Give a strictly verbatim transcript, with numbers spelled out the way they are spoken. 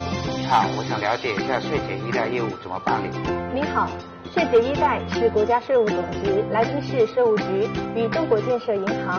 你好，我想了解一下税前依贷业务怎么办理。您好，税前依贷是国家税务总局、莱茵市税务局与中国建设银行